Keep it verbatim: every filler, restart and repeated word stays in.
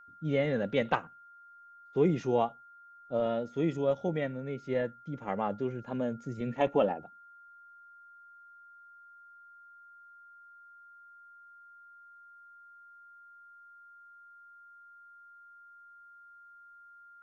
一点点的变大。所以说，呃，所以说后面的那些地盘嘛，都是他们自行开阔来的。